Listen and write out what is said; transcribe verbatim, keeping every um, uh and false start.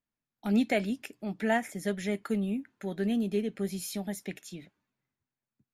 En italique, on place les objets connus pour donner une idée des positions respectives.